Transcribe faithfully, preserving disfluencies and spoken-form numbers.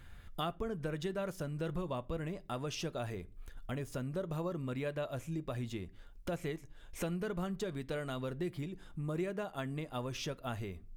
आपण दर्जेदार संदर्भ वापरणे आवश्यक आहे आणि संदर्भावर मर्यादा असली पाहिजे, तसेच संदर्भांच्या वितरणावर देखील मर्यादा आणणे आवश्यक आहे.